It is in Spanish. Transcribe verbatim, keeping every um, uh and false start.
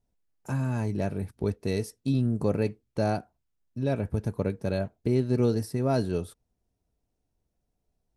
Ay, la respuesta es incorrecta. La respuesta correcta era Pedro de Ceballos.